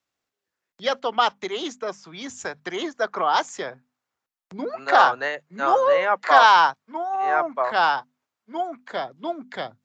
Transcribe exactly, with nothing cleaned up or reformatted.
Ia tomar três da Suíça? Três da Croácia? Nunca! Não, né? Não, nunca! Nem a pau. Nunca! Nem a pau. Nunca! Nunca!